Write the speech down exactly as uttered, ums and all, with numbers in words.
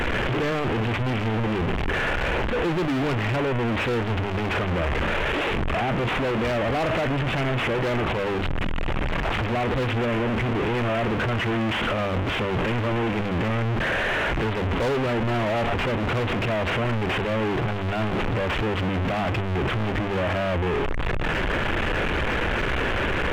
Well, it just means a little bit. It's going to be one hell of a resurgence when things come back. Apple slowed down. A lot of factories in China slowed down or closed. A lot of places that are letting people in or out of the countries, um, so things aren't really getting done. There's a boat right now off the southern coast of California today on the ninth that's supposed to be docking with twenty people that have it.